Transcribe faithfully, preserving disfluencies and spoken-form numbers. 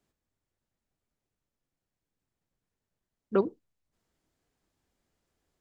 Đúng.